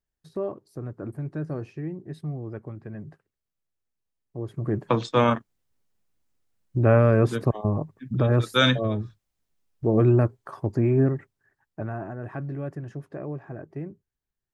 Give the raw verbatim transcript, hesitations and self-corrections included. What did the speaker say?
قصة سنة ألفين وتلاتة وعشرين اسمه ذا كونتيننتال. هو اسمه كده. خلصان. ده يا ده اسطى. ده يا صدقني اسطى خلص. بقول لك خطير. انا انا لحد دلوقتي انا شفت اول حلقتين.